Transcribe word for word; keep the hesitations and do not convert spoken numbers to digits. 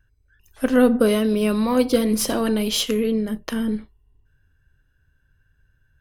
Robo ya mia moja ni sawa na ishirini na tano.